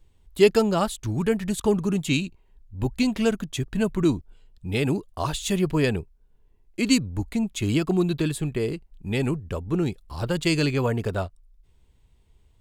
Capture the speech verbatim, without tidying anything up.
ప్రత్యేకంగా student discount గురించి booking clerk చెప్పినప్పుడు నేను ఆశ్చర్యపోయాను. ఇది బుకింగ్ చేయక ముందు తెలిసుంటే నేను డబ్బును ఆదా చేయగలిగేవాడిని కదా!